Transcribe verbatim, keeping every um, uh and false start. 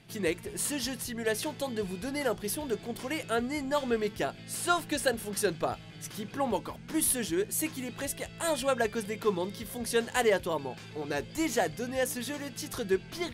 Kinect, ce jeu de simulation tente de vous donner l'impression de contrôler un énorme mecha, sauf que ça ne fonctionne pas. Ce qui plombe encore plus ce jeu, c'est qu'il est presque injouable à cause des commandes qui fonctionnent aléatoirement. On a déjà donné à ce jeu le titre de pire